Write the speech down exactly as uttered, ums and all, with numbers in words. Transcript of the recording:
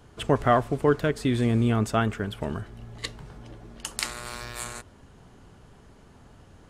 Much more powerful vortex using a neon sign transformer.